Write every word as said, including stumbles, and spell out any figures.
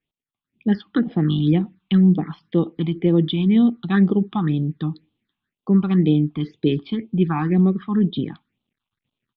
La superfamiglia è un vasto ed eterogeneo raggruppamento, comprendente specie di varia morfologia.